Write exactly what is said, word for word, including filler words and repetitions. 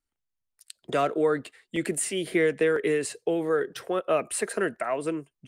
dot org, you can see here there is over tw uh, six hundred thousand